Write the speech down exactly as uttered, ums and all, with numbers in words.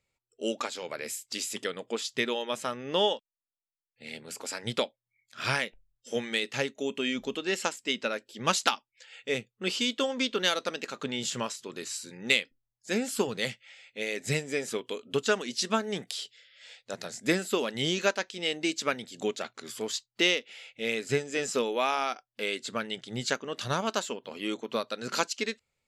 桜花賞馬です。実績を残しているお馬さんの、えー、息子さんにと。はい。本命対抗ということでさせていただきました。えー、ヒートオンビートね、改めて確認しますとですね、前走ね、えー、前々走とどちらも一番人気だったんです。前走は新潟記念で一番人気ご着。そして、えー、前々走は、えー、一番人気に着の七夕賞ということだったんです。勝ち切れ